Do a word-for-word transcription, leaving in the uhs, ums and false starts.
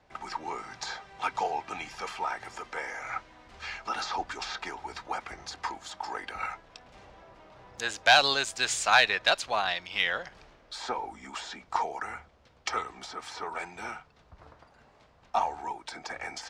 With words, like all beneath the flag of the bear. Let us hope your skill with weapons proves greater. This battle is decided. That's why I'm here. So you seek quarter? Terms of surrender? Our roads into N C